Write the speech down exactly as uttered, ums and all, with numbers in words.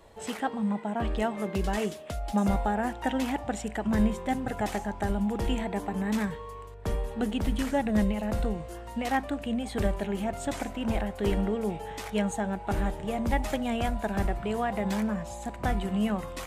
Sikap Mama Farah jauh lebih baik. Mama Farah terlihat bersikap manis dan berkata-kata lembut di hadapan Nana. Begitu juga dengan Nek Ratu. Nek Ratu kini sudah terlihat seperti Nek Ratu yang dulu, yang sangat perhatian dan penyayang terhadap Dewa dan Nana serta Junior.